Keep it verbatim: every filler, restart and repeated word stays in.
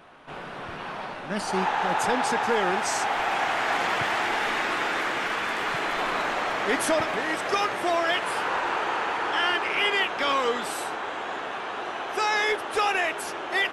Messi attempts a clearance. It's on. He's gone for it, and in it goes. They've done it. It